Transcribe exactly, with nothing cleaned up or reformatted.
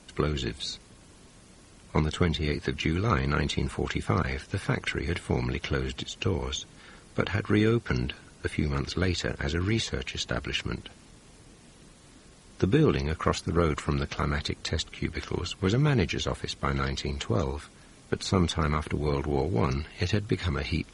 explosives. On the twenty-eighth of July nineteen forty-five, the factory had formally closed its doors, but had reopened a few months later as a research establishment. The building across the road from the climatic test cubicles was a manager's office by nineteen twelve, but sometime after World War One it had become a heat